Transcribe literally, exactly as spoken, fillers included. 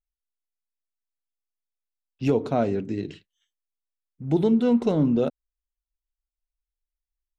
Yok, hayır değil. Bulunduğun konumda